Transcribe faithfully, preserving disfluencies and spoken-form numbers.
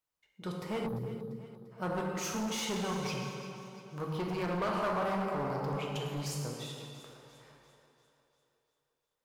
Do tego, aby czuć się dobrze, bo kiedy ja macham ręką na tą rzeczywistość,